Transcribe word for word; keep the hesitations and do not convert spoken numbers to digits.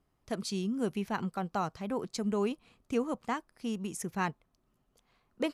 Thậm chí người vi phạm còn tỏ thái độ chống đối, thiếu hợp tác khi bị xử phạt. Bên